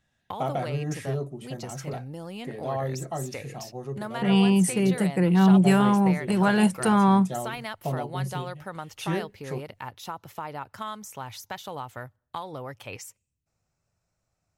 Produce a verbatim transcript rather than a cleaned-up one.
把百分之十的股权拿出来给到二级二级市场，或者说给到 Sí, sí, te creo. Yo igual esto. Sign up for a one dollar per month trial period at shopify dot com slash special offer, all lowercase.